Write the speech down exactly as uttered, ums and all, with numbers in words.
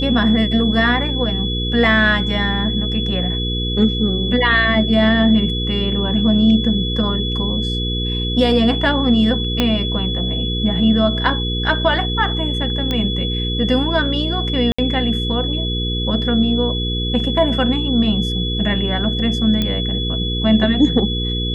¿Qué más? De lugares, bueno, playas, lo que quieras. Ujú. Playas, este, lugares bonitos, históricos. Y allá en Estados Unidos, eh, cuéntame, ¿ya has ido a, a, a cuáles partes exactamente? Yo tengo un amigo que vive en California, otro amigo, es que California es inmenso, en realidad los tres son de allá de California. Cuéntame tú.